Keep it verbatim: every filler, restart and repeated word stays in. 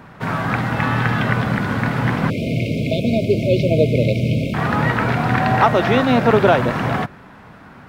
まもなく最初のごキロです。あとじゅうメートルぐらいです。